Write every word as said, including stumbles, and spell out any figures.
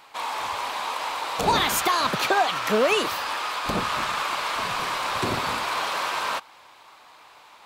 What a stop! Good grief!